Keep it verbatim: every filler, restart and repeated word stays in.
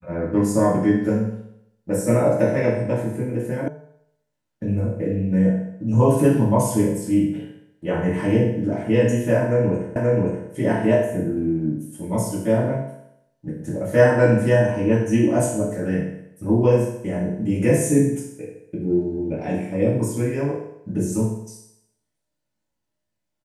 آه، دور صعب جدا. بس انا اكتر حاجه بحبها في الفيلم ده فعلا ان ان ان هو فيلم مصري اصيل. يعني الحاجات الاحياء دي فعلا في احياء في ال- في مصر فعلا بتبقى فعلا فيها الحاجات دي واسوأ كمان. هو يعني بيجسد ال- الحياه المصريه بالظبط.